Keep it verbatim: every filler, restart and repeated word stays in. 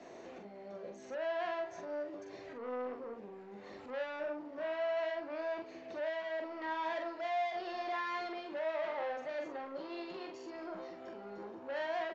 Cannot wait any more. There's no need to convert.